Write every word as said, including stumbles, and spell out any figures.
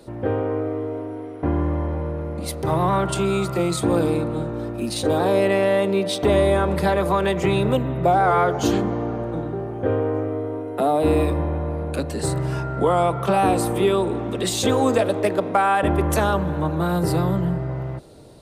These palm trees, they sway me each night and each day. I'm California dreaming about you. Oh yeah, got this world-class view, but it's you that I think about every time my mind's on it.